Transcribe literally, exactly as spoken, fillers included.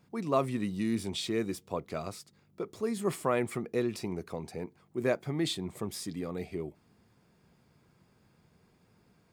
We'd love you to use and share this podcast, but please refrain from editing the content without permission from City on a Hill.